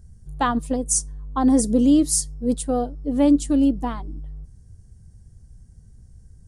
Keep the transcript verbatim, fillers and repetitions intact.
pamphlets on his beliefs which were eventually banned.